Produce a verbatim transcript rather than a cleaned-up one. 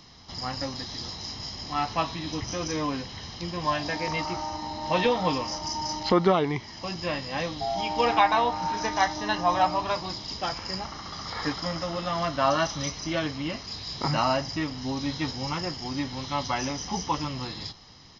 মানটা উঠেছিল, মা সব কিছু করতেও দেবে বলে, কিন্তু মানটাকে নিয়ে ঠিক হজম হলো না, সহ্য হয়নি সহ্য হয়নি আমি কি করে কাটাবো, কিছুতে কাটছে না, ঝগড়া ফগড়া করছি কাটছে না। শেষ পর্যন্ত বললো আমার দাদার নেক্সট ইয়ার বিয়ে, দাদার যে বৌদির যে বোন আছে, বৌদির বোনকে আমার বাড়ির লোক খুব পছন্দ হয়েছে,